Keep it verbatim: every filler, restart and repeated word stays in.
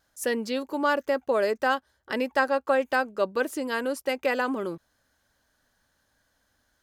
संजीव कुमार तें पळयता आनी ताका कळटा गब्बर सिंगानूच तें केलां म्हणून.